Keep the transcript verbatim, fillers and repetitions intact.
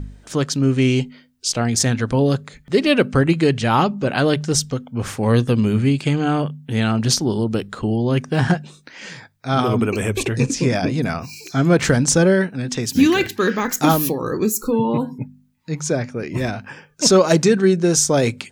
Netflix movie starring Sandra Bullock. They did a pretty good job, but I liked this book before the movie came out. You know, I'm just a little bit cool like that. Um, a little bit of a hipster. It's, yeah, you know, I'm a trendsetter and a tastemaker. You liked Bird Box before um, it was cool. Exactly, yeah. So I did read this like